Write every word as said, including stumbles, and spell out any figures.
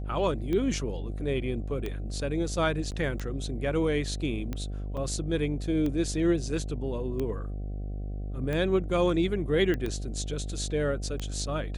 How unusual, the Canadian put in, setting aside his tantrums and getaway schemes while submitting to this irresistible allure. A man would go an even greater distance just to stare at such a sight.